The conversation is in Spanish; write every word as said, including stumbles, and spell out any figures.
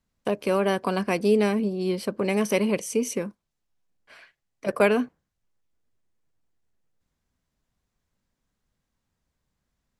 ¿A qué hora? Con las gallinas y se ponían a hacer ejercicio. ¿Te acuerdas?